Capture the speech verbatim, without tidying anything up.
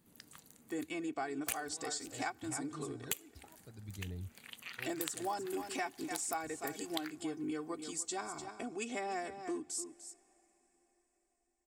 than anybody in the fire station, captains included. At the beginning. And this one new captain decided that he wanted to give me a rookie's job. And we had boots